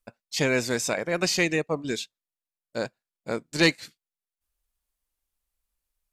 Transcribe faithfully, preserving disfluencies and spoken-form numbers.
çerez vesaire. Ya da şey de yapabilir. E, e, direkt